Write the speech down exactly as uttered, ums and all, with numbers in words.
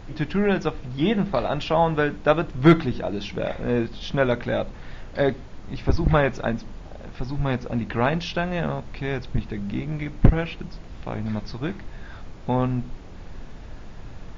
die Tutorials auf jeden Fall anschauen, weil da wird wirklich alles schwer, äh, schnell erklärt. Äh, ich versuche mal jetzt eins, versuche mal jetzt an die Grindstange. Okay, jetzt bin ich dagegen geprescht. Jetzt fahre ich nochmal zurück und